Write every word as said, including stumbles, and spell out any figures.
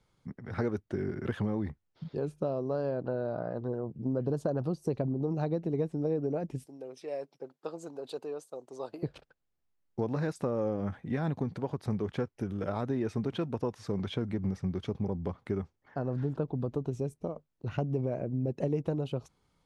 حاجه بت رخمه قوي. يا اسطى والله انا انا المدرسه، انا بص كان من ضمن الحاجات اللي جت في دماغي دلوقتي السندوتشات. انت كنت تاخد سندوتشات ايه يا اسطى وانت صغير؟ والله يا اسطى، يعني كنت باخد سندوتشات العاديه، سندوتشات بطاطس، سندوتشات جبنه، سندوتشات مربى كده. انا فضلت اكل بطاطس يا اسطى لحد ما ما اتقليت انا شخص.